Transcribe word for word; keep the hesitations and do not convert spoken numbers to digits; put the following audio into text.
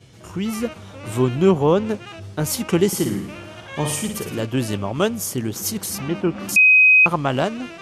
détruisent vos neurones ainsi que les cellules. Ensuite, la deuxième hormone, c'est le six-méthylcyclarmalane.